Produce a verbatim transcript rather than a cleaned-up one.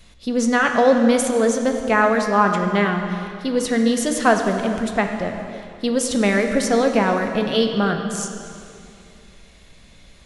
He was not old Miss Elizabeth Gower's lodger now. He was her niece's husband in perspective. He was to marry Priscilla Gower in eight months.